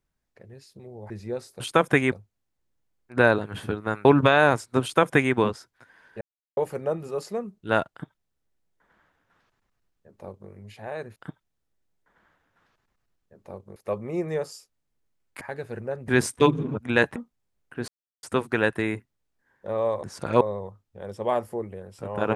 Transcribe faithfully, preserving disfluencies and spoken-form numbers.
كان اسمه ديزياستا. مش هتعرف تجيبه. صح. لا لا، مش فرناندو، قول بقى، أصل انت مش هتعرف تجيبه اصلا. يعني هو فرنانديز اصلا؟ لا. يعني طب مش عارف. يعني طب طب مين يس؟ حاجه فرناندو. كريستوف جلاتي. كريستوف جلاتي. اه بس أول اه يعني صباح الفل، يعني ما السلام تعرف. عليكم.